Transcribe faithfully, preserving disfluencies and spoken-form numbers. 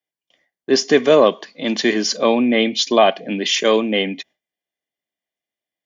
This developed into his own name slot in the show named